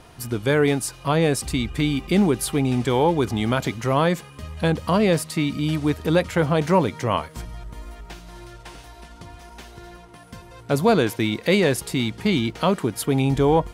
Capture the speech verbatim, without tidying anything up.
the variants I S T P inward swinging door with pneumatic drive and I S T E with electro-hydraulic drive. As well as the A S T P outward swinging door